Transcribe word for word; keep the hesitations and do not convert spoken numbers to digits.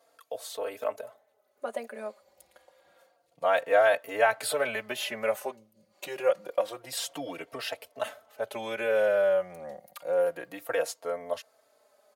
også i fremtiden. Hva tenker du, Håkon? Nei, jeg, jeg er ikke så veldig bekymret for altså de store prosjektene. For jeg tror uh, de fleste